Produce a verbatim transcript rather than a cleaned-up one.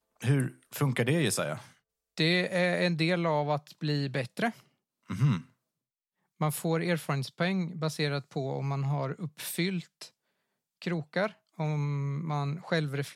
Hur funkar det, Jesaja? Det är en del av att bli bättre. Mm. Man får erfarenhetspoäng baserat på om man har uppfyllt krokar, om man själv